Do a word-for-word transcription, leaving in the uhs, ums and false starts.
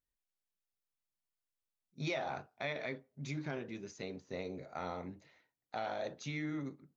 Yeah, I, I do kind of do the same thing. Um, uh, do you